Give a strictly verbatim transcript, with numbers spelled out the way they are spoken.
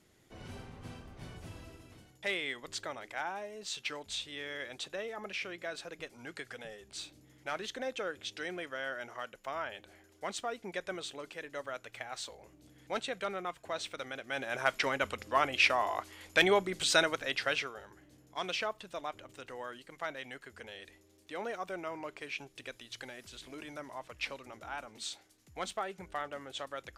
Hey, what's going on guys? Jolts here, and today I'm going to show you guys how to get Nuka grenades. Now these grenades are extremely rare and hard to find. One spot you can get them is located over at the castle. Once you have done enough quests for the Minutemen and have joined up with Ronnie Shaw, then you will be presented with a treasure room. On the shelf to the left of the door, you can find a Nuka grenade. The only other known location to get these grenades is looting them off of Children of Adams. One spot you can find them is over at the